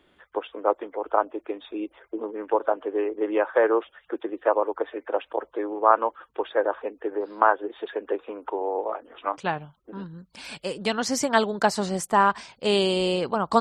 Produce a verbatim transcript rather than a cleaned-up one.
pues un dato importante que en sí, un número importante de, de viajeros que utilizaba lo que es el transporte urbano, pues era gente de más de sesenta y cinco años, ¿no? Claro. Uh-huh. Eh, yo no sé si en algún caso se está, eh, bueno,